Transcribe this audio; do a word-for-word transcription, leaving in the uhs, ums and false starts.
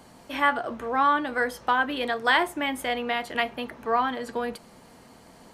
We have Braun versus Bobby in a last man standing match, and I think Braun is going to